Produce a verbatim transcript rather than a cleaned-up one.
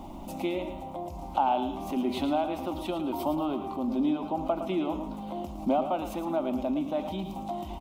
que al seleccionar esta opción de fondo de contenido compartido, me va a aparecer una ventanita aquí